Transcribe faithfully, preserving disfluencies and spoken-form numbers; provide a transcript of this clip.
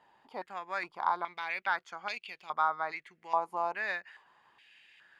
کتابایی که الان برای بچه‌های کتاب اولی تو بازاره